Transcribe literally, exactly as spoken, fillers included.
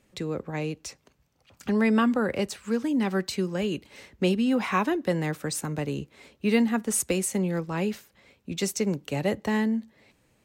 do it right. And remember, it's really never too late. Maybe you haven't been there for somebody. You didn't have the space in your life. You just didn't get it then.